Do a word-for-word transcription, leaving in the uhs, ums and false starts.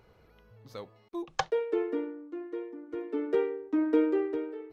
So, boop.